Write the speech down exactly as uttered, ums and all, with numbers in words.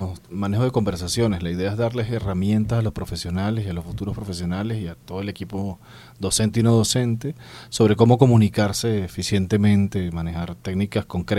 manejo de conversaciones. La idea es darles herramientas a los profesionales y a los futuros profesionales y a todo el equipo docente y no docente sobre cómo comunicarse eficientemente, manejar técnicas concretas